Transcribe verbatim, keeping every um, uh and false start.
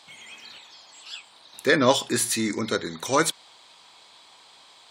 Dennoch ist sie unter den Kreuz